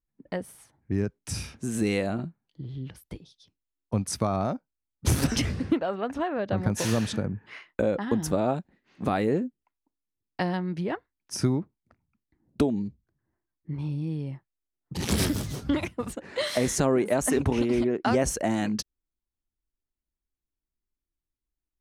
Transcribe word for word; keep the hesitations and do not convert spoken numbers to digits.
Es wird sehr lustig. Und zwar das waren zwei Wörter. Man kann es zusammenschreiben. Äh, ah. Und zwar, weil ähm, wir zu dumm. Nee. Ey, sorry, erste Impro-Regel. Okay. Yes and.